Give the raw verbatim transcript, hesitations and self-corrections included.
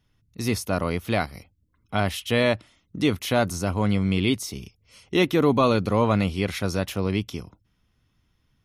зі старої фляги. А ще дівчат з загонів міліції, які рубали дрова не гірше за чоловіків.